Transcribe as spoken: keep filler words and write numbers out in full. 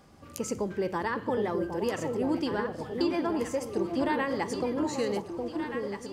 que se completará con la auditoría retributiva y de donde se estructurarán las conclusiones